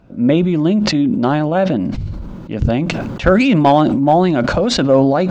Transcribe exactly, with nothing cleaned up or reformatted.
may be linked to nine eleven, you think? Turkey mauling, mauling a Kosovo-like